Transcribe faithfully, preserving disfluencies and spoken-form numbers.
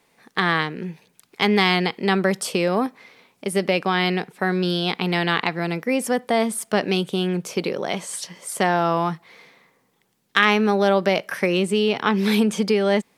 Um, and then number two is a big one for me. I know not everyone agrees with this, but making to-do list. So I'm a little bit crazy on my to-do list.